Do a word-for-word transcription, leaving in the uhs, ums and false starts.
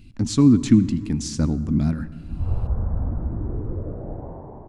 And so the two deacons settled the matter.